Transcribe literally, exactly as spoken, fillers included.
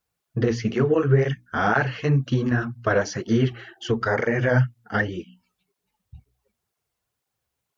Decidió volver a Argentina para seguir su carrera allí.